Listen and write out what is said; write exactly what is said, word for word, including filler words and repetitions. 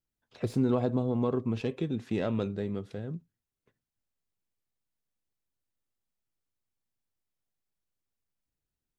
تحس ان الواحد مهما مر بمشاكل في امل دايما، فاهم؟